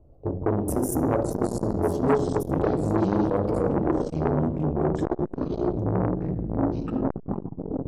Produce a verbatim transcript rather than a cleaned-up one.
Den Polizisten lassen es zunächst nicht, dass sie weiter